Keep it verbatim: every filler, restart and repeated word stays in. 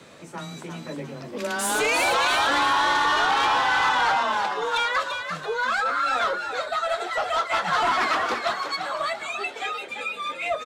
Isang sining talaga. Wow! Sing! Wow! Wow!